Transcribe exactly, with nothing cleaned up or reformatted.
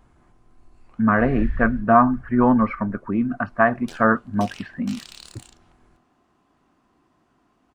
Murray turned down three honors from the Queen as tightly her not his thing.